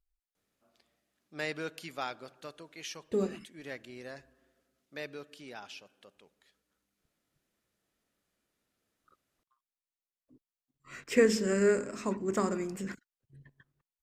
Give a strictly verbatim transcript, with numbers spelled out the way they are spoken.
melyből kivágattatok, és a kút üregére, melyből kiásattatok.确实好古早的名字。